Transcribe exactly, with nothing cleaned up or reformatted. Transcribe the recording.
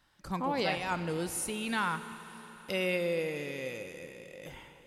konkurrere oh, ja. om noget senere. Øh,